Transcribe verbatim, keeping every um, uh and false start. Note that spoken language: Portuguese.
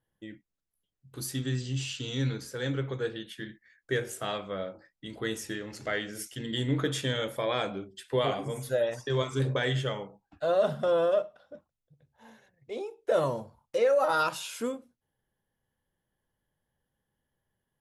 Possíveis destinos. Você lembra quando a gente pensava em conhecer uns países que ninguém nunca tinha falado? Tipo, ah, Pois vamos é. conhecer o Azerbaijão. Aham. Então, eu acho